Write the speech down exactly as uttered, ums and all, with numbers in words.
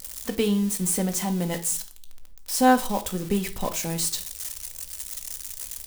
the beans and simmer ten minutes. Serve hot with a beef pot roast.